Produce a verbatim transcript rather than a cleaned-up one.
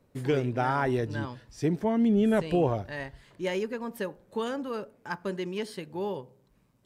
gandaia. Não, de... Sempre foi uma menina, Sim, porra. É. E aí o que aconteceu? Quando a pandemia chegou,